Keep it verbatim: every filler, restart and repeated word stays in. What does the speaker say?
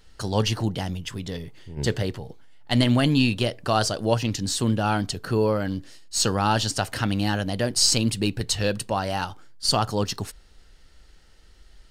psychological damage we do mm. to people. And then when you get guys like Washington Sundar and Thakur and Siraj and stuff coming out and they don't seem to be perturbed by our psychological